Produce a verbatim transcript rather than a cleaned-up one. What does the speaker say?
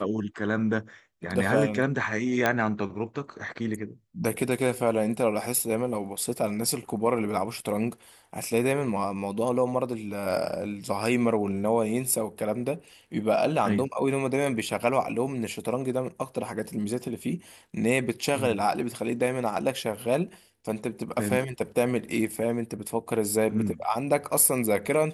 اقول الكلام ده. ده يعني هل فعلا. الكلام ده حقيقي يعني عن تجربتك؟ احكي لي كده. ده كده كده فعلا. انت لو لاحظت دايما، لو بصيت على الناس الكبار اللي بيلعبوا شطرنج، هتلاقي دايما مع- موضوع اللي هو مرض ال- الزهايمر، وان هو ينسى والكلام ده بيبقى اقل عندهم ايوه. قوي. ان هم دايما بيشغلوا عقلهم، ان الشطرنج ده من اكتر حاجات الميزات اللي فيه، ان هي بتشغل مم. العقل، بتخليك دايما عقلك شغال. فانت بتبقى فاهم فهمت. انت بتعمل ايه، فاهم انت بتفكر ازاي، مم. بتبقى عندك اصلا ذاكرة